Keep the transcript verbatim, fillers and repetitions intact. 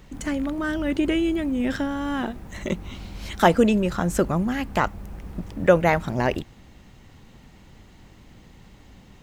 ใจมากๆเลยที่ได้ยินอย่างนี้ค่ะขอให้คุณอิงมีความสุขมากๆกับโรงแรมของเราอีก